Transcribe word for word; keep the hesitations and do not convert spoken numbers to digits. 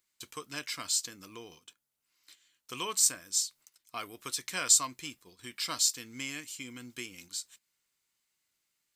to put their trust in the Lord. The Lord says, "I will put a curse on people who trust in mere human beings."